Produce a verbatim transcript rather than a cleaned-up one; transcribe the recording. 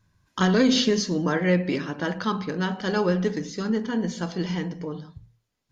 Aloysius huma r-rebbieħa tal-kampjonat tal-ewwel diviżjoni tan-nisa fil-handball.